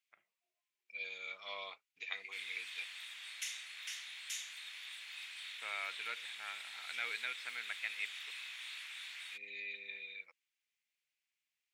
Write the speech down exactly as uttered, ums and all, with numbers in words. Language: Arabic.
اه آه، دي حاجة مهمة جدا. فدلوقتي احنا ه- ناوي ناوي تسمي المكان ايه بالظبط؟ آه،